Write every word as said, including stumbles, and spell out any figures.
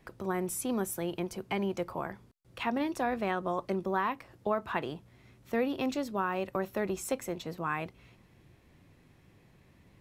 blends seamlessly into any decor. Cabinets are available in black or putty, thirty inches wide or thirty-six inches wide.